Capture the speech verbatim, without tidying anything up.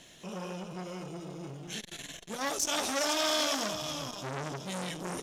يا زهراء قومي